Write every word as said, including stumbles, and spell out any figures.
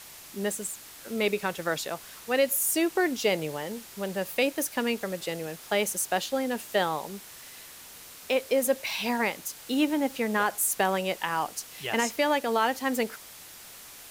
and this is maybe controversial, when it's super genuine, when the faith is coming from a genuine place, especially in a film, it is apparent, even if you're not spelling it out. Yes. And I feel like a lot of times in